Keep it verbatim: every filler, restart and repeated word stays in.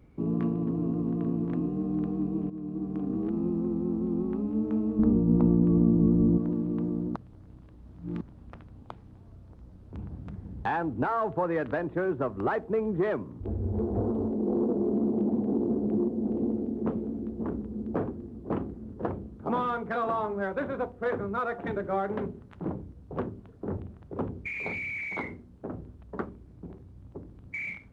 And now for the adventures of Lightning Jim. Come on, get along there. This is a prison, not a kindergarten.